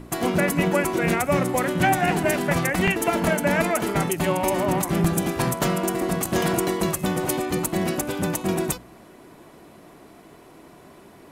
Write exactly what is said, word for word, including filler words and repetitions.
Un técnico entrenador, porque desde pequeñito aprenderlo es la misión.